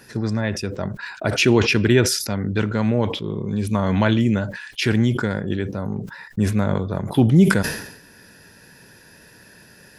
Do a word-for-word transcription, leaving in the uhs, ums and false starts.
Вы знаете, там, от чего чабрец, там, бергамот, не знаю, малина, черника или там, не знаю, там, клубника.